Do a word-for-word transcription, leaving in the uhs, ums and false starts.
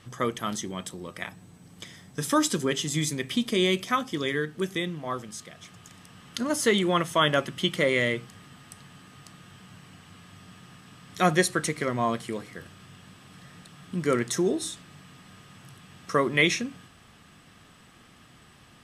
protons you want to look at. The first of which is using the p K A calculator within Marvin Sketch. And let's say you want to find out the p K A of this particular molecule here. You can go to Tools, Protonation,